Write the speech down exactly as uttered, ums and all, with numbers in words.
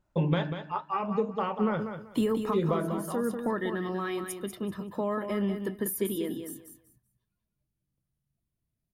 तो मैं आ, आप जब अपना Theopunk also reported an alliance between Hakor and the Pisidians.